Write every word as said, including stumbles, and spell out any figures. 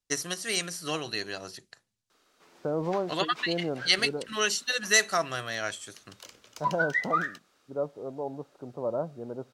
Kesmesi ve yemesi zor oluyor birazcık. Sen o zaman, o zaman sevmiyorsun. Yemek için uğraşınca da bir zevk almaya başlıyorsun. Sen biraz onda sıkıntı var ha. Yemede